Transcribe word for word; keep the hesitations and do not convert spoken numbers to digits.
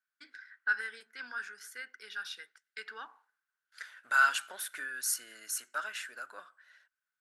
La vérité, moi je cède et j'achète. Et toi? Bah, je pense que c'est c'est pareil, je suis d'accord.